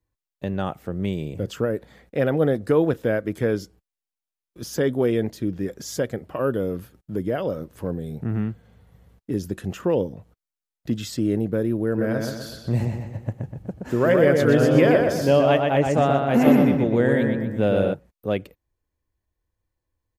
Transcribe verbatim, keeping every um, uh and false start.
and not for me. That's right. And I'm going to go with that because segue into the second part of the gala for me mm-hmm. is the control. Did you see anybody wear masks? The right, right answer is yes. No, I, I, I saw I saw people wearing the like